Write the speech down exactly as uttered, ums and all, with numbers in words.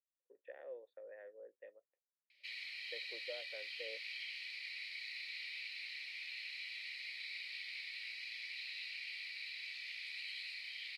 escuchado o sabes algo del tema. Se escucha bastante.